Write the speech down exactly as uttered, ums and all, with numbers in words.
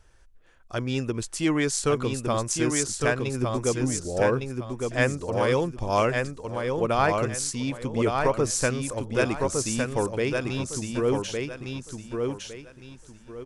I mean the mysterious circumstances attending the Bugaboo War, and on my own part, and on my own what I conceive to be a proper sense of delicacy forbade me to broach